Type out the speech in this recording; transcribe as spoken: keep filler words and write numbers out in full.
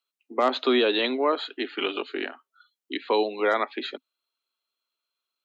Va estudiar llengües i filosofia, i fou un gran aficionat.